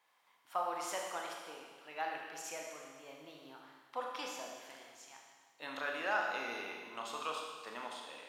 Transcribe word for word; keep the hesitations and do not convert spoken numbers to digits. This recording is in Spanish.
favorecer con este regalo especial por el Día del Niño. ¿Por qué esa diferencia? En realidad, eh, nosotros tenemos eh,